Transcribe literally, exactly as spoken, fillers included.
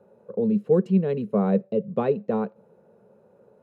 for only fourteen ninety-five at Byte dot com.